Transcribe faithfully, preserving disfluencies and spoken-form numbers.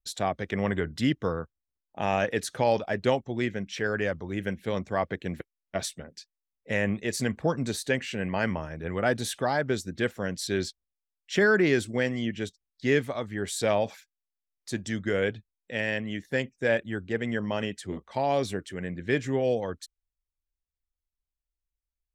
this topic and want to go deeper. Uh, it's called, I Don't Believe in Charity, I Believe in Philanthropic Investment. And it's an important distinction in my mind. And what I describe as the difference is charity is when you just give of yourself to do good, and you think that you're giving your money to a cause or to an individual or